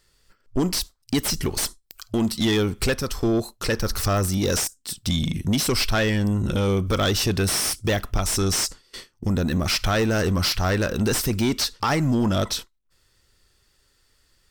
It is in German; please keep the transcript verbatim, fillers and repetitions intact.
Und ihr zieht los. Und ihr klettert hoch, klettert quasi erst die nicht so steilen äh, Bereiche des Bergpasses und dann immer steiler, immer steiler. Und es vergeht ein Monat.